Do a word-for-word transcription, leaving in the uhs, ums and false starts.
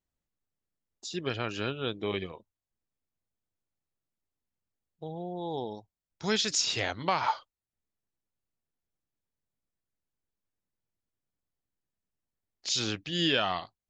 基本上人人都有。哦，不会是钱吧？纸币啊？